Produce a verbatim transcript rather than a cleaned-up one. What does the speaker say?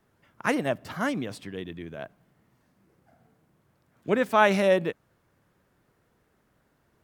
I didn't have time yesterday to do that. What if I had